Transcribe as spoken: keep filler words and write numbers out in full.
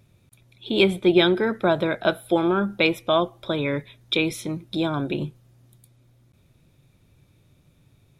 He is the younger brother of former baseball player Jason Giambi.